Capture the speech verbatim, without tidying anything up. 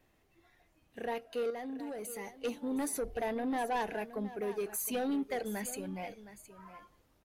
Raquel Andueza es una soprano navarra con proyección internacional.